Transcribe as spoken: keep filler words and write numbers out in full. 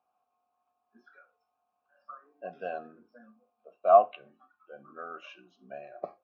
And then the falcon then nourishes man.